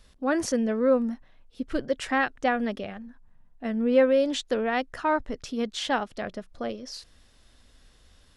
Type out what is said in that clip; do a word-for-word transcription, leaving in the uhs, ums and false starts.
Once in the room, he put the trap down again, and rearranged the rag carpet he had shoved out of place.